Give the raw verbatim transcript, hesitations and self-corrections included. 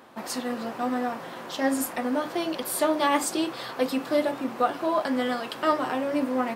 So I was like, oh my god, she has this enema thing, it's so nasty, like you put it up your butthole and then it like, oh my, I don't even want to